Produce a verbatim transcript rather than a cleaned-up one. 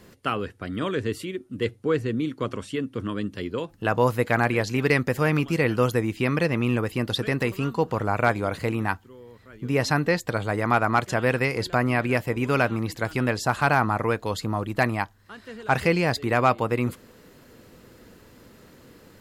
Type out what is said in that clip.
Estado español, es decir, después de mil cuatrocientos noventa y dos. La Voz de Canarias Libre empezó a emitir el dos de diciembre de mil novecientos setenta y cinco por la radio argelina. Días antes, tras la llamada Marcha Verde, España había cedido la administración del Sáhara a Marruecos y Mauritania. Argelia aspiraba a poder influir